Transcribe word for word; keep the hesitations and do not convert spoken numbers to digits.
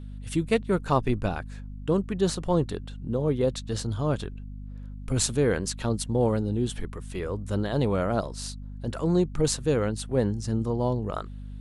If you get your copy back, don't be disappointed, nor yet disheartened. Perseverance counts more in the newspaper field than anywhere else, and only perseverance wins in the long run.